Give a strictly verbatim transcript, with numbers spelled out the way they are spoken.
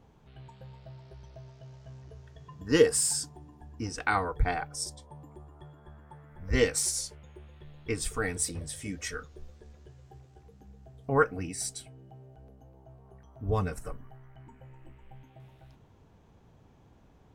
This is our past. This is Francine's future. Or at least, one of them.